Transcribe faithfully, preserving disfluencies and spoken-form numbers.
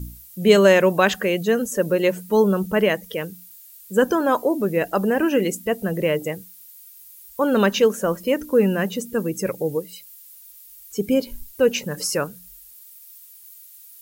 Белая рубашка и джинсы были в полном порядке, зато на обуви обнаружились пятна грязи. Он намочил салфетку и начисто вытер обувь. Теперь точно все.